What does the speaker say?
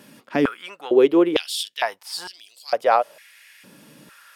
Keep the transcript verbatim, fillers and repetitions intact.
还有英国维多利亚时代知名画家